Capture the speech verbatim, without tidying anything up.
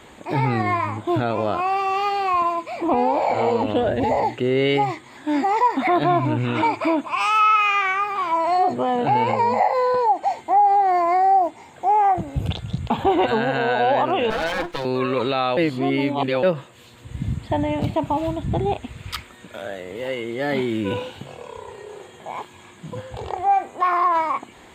Hawa. Oh, okay. Tulog lang. Baby, sana yung isang pamunas dali. Ay, ay, ay.